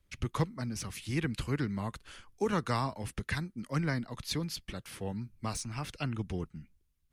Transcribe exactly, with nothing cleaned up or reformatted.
bekommt man es auf jedem Trödelmarkt oder gar auf bekannten Online-Auktionsplattformen massenhaft angeboten.